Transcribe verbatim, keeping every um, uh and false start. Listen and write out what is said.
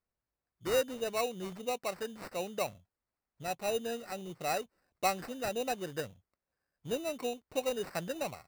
बे बिजाबाव नैजिबा percent discount दं, नाथाय नों आंनिफ्राय बांसिन जानो नागिरदों। नों आंखौ थगायनो सानदों नामा?